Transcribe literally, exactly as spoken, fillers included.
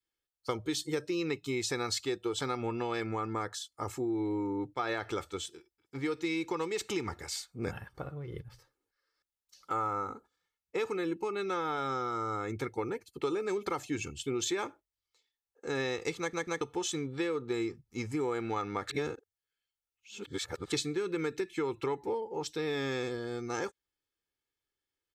Θα μου πεις, γιατί είναι εκεί σε έναν σκέτο, σε ένα μονό εμ ουάν Max, αφού πάει άκλαυτος? Διότι οικονομίες κλίμακας. Ναι, ναι, παραγωγή είναι αυτό. Α, έχουν λοιπόν ένα interconnect που το λένε Ultra Fusion. Στην ουσία ε, έχει να κάνει το πώς συνδέονται οι δύο εμ ουάν Max και, και συνδέονται με τέτοιο τρόπο ώστε να έχουν